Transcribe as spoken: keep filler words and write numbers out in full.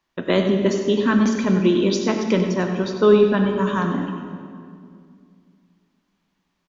Rhyfedd i ddysgu hanes Cymru i'r set gyntaf dros ddwy flynedd a hanner.